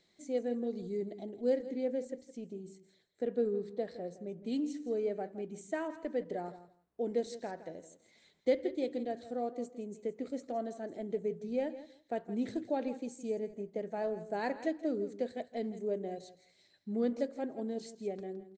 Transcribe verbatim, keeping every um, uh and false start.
sewe miljoen in oordrewe subsidies vir behoeftiges met diensfooie wat met dieselfde bedrag onderskat is. Dit beteken dat gratis dienste toegestaan is aan individue wat nie gekwalifiseer het nie, terwyl werklik behoeftige inwoners moontlik van ondersteuning